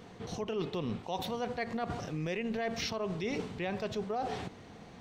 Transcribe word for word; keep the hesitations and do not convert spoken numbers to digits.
hotel তুন Cox's Bazar Teknaf marine drive সড়ক দিয়ে প্রিয়াঙ্কা চোপড়া